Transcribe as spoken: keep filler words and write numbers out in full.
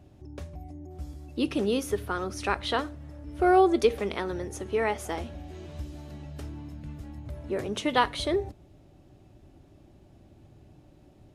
You can use the funnel structure for all the different elements of your essay. Your introduction,